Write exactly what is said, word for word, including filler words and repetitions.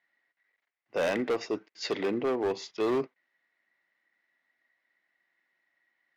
The end of the cylinder was still